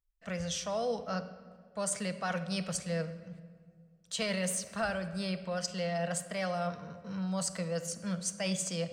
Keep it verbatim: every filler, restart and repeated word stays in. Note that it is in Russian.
произошел после пару дней после, через пару дней после расстрела московец, ну, Стейси